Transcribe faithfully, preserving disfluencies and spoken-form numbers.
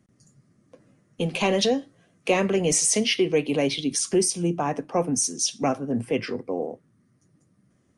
In Canada, gambling is essentially regulated exclusively by the provinces rather than federal law.